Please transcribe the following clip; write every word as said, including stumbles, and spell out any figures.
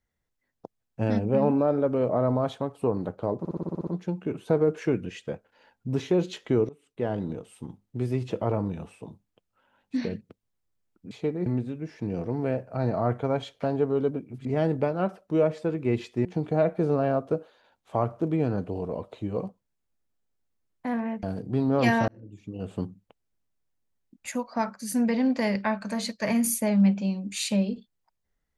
Hı Ee, ve hı. onlarla böyle arama açmak zorunda kaldım. Çünkü sebep şuydu işte. Dışarı çıkıyoruz, gelmiyorsun. Bizi hiç aramıyorsun. İşte şeylerimizi düşünüyorum ve hani arkadaşlık bence böyle bir, yani ben artık bu yaşları geçti. Çünkü herkesin hayatı farklı bir yöne doğru akıyor. Evet. Yani bilmiyorum, Ya sen ne düşünüyorsun? çok haklısın. Benim de arkadaşlıkta en sevmediğim şey.